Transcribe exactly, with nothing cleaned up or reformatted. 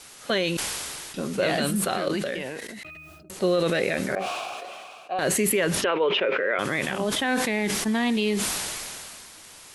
playing and yes, then Solitaire. Really it's a little bit younger. Uh, Cece has double choker on right now. Double choker. It's the nineties.